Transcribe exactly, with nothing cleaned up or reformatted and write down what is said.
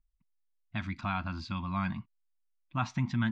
Every cloud has a silver lining. Last thing to mention